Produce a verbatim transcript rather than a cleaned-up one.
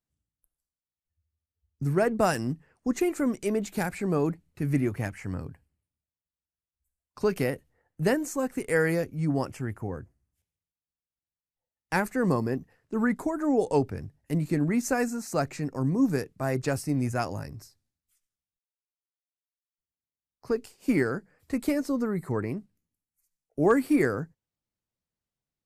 The red button will change from image capture mode to video capture mode. Click it, then select the area you want to record. After a moment, the recorder will open and you can resize the selection or move it by adjusting these outlines. Click here to cancel the recording, or here